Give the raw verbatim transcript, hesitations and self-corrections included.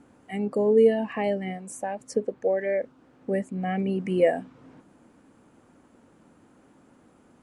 Angola Highlands south to the border with Namibia.